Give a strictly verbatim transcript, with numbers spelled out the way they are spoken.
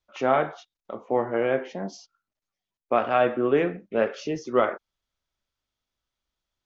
judge for her actions, but I believe that she's right.